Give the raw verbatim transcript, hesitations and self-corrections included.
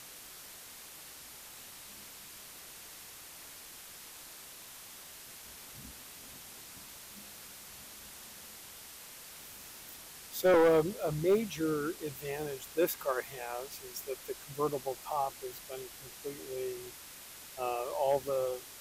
So um, a major advantage this car has is that the convertible top has been completely, uh, all the